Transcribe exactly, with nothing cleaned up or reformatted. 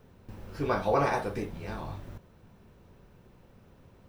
คือหมายความว่านายอาจจะติดอย่างเงี้ยหรอ